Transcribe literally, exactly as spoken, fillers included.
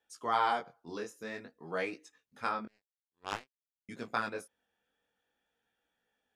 subscribe, listen, rate, comment, like. You can find us